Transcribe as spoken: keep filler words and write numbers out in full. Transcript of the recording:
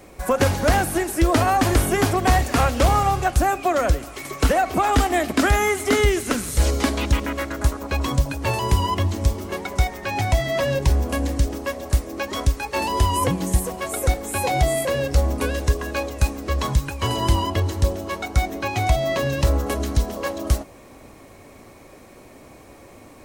For the blessings you have received tonight are no longer temporary. They are permanent. Praise Jesus.